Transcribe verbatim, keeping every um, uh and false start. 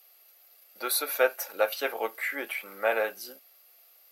De ce fait, la fièvre Q est une maladie